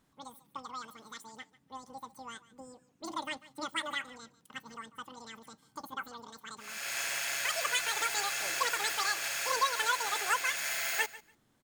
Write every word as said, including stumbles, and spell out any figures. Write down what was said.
ridges going the other way on this one is actually not really conducive to uh, the reason for the design. So we're going to flatten those out and uh, approximate handle on. So that's what we're going to do now. We're just going to take this to the belt sander and give it a nice flat edge on the bottom.